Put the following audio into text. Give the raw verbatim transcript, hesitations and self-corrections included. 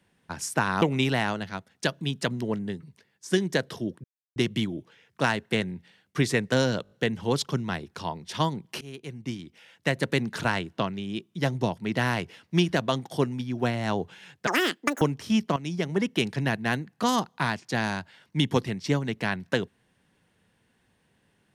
staff ตรงนี้แล้วนะครับจะมีจำนวนหนึ่งซึ่งจะถูกเดบิวต์กลายเป็นพรีเซนเตอร์เป็นโฮสต์คนใหม่ของช่อง เค เอ็น ดี แต่จะเป็นใครตอนนี้ยังบอกไม่ได้มีแต่บางคนมีแววแต่บางคนที่ตอนนี้ยังไม่ได้เก่งขนาดนั้นก็อาจจะมี potential ในการเติบ